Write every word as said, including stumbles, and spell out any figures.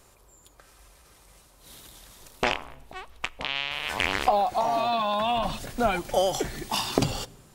Oh, oh, no. Oh.